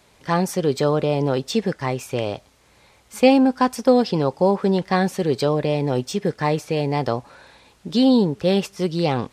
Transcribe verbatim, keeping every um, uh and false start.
関する条例の一部改正、政務活動費の交付に関する条例の一部改正など、議員提出議案